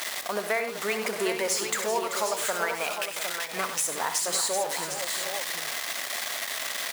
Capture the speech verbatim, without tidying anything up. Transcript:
On the very brink of the abyss, he tore the collar from my neck, and that was the last I saw of him.